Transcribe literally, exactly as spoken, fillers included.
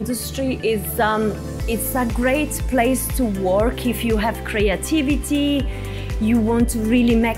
Industry is um, it's a great place to work if you have creativity, you want to really make